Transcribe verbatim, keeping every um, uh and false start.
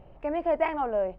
แกไม่เคยแจ้งเราเลย